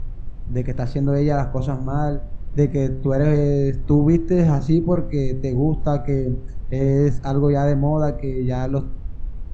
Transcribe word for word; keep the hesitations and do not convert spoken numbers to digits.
de que está haciendo ella las cosas mal, de que tú eres, tú vistes así porque te gusta, que es algo ya de moda, que ya los